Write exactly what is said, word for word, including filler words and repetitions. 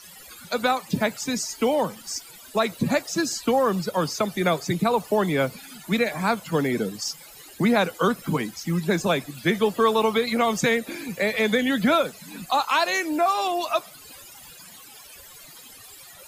about Texas storms. Like, Texas storms are something else. In California, we didn't have tornadoes. We had earthquakes. You would just, like, jiggle for a little bit, you know what I'm saying? And, and then you're good. Uh, I didn't know... A-